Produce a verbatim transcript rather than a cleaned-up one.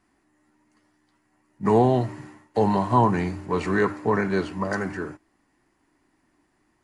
Noel O'Mahony was reappointed as manager.